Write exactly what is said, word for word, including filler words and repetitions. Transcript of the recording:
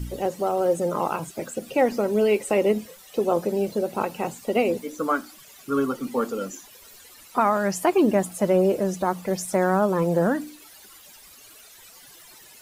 as well as in all aspects of care. So I'm really excited to welcome you to the podcast today. Thanks so much. Really looking forward to this. Our second guest today is Doctor Sarah Langer.